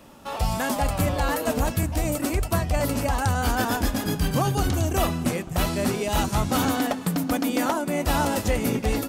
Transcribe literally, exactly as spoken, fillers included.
नंद के लाल भग तेरी पगरिया, वो रोके धगरिया हमार बनिया में ना जाइबे।